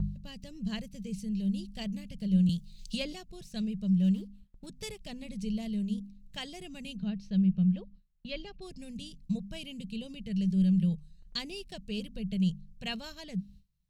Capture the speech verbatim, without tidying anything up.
జలపాతం భారతదేశంలోని కర్ణాటకలోని యెల్లాపూర్ సమీపంలోని ఉత్తర కన్నడ జిల్లాలోని కల్లరమనే ఘాట్ సమీపంలో యెల్లాపూర్ నుండి ముప్పై రెండు కిలోమీటర్ల దూరంలో అనేక పేరుపెట్టని ప్రవాహాల